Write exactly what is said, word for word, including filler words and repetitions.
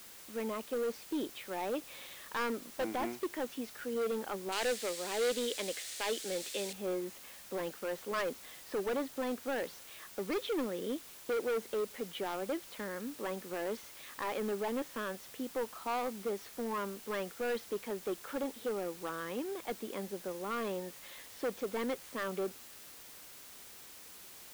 vernacular speech, right? Um, but mm-hmm. that's because he's creating a lot of variety and excitement in his blank verse lines. So what is blank verse? Originally, it was a pejorative term, blank verse. Uh, in the Renaissance, people called this form blank verse because they couldn't hear a rhyme at the ends of the lines, so to them it sounded